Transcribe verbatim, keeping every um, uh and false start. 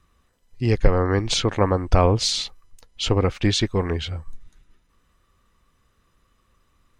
I acabaments ornamentals sobre fris i cornisa.